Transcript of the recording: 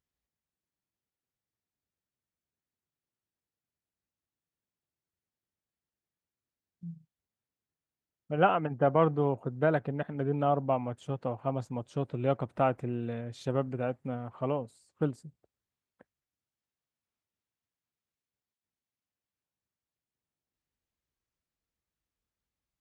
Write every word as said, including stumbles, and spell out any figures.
لا، ما انت برضو خد بالك ان احنا دينا اربع ماتشات او خمس ماتشات، اللياقة بتاعت ال- الشباب بتاعتنا خلاص خلصت.